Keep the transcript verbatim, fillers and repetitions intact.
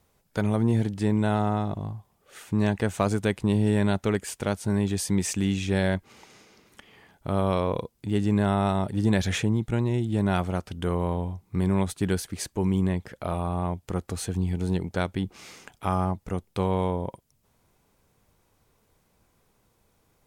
ten hlavní hrdina v nějaké fázi té knihy je natolik ztracený, že si myslí, že uh, jediná, jediné řešení pro něj je návrat do minulosti, do svých vzpomínek a proto se v ní hrozně utápí a proto